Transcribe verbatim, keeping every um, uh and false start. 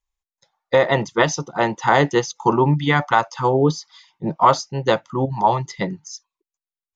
Er entwässert einen Teil des Columbia-Plateaus im Osten der Blue Mountains.